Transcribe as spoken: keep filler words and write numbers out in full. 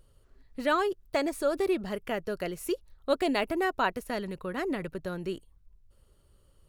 రాయ్ తన సోదరి బర్ఖాతో కలిసి ఒక నటనా పాఠశాలను కూడా నడుపుతోంది.